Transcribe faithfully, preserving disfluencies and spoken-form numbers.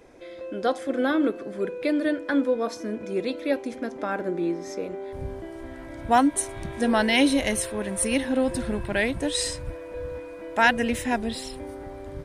Dat voornamelijk voor kinderen en volwassenen die recreatief met paarden bezig zijn. Want de manege is voor een zeer grote groep ruiters, paardenliefhebbers